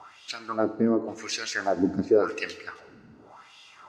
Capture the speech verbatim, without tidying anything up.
Sembla una contínua confusión sen la advocació del temple.